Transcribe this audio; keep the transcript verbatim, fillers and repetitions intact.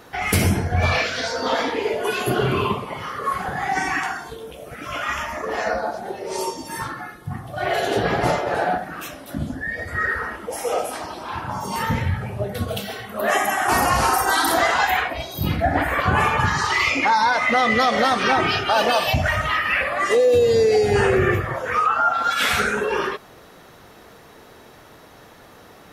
Enam, enam, enam, enam, enam. Eh.